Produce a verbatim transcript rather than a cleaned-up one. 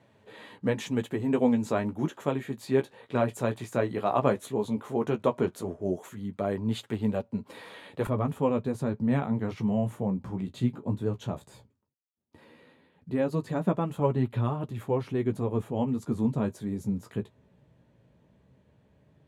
Menschen mit Behinderungen seien gut qualifiziert, gleichzeitig sei ihre Arbeitslosenquote doppelt so hoch wie bei Nichtbehinderten. Der Verband fordert deshalb mehr Engagement von Politik und Wirtschaft. Der Sozialverband V D K hat die Vorschläge zur Reform des Gesundheitswesens kritisiert.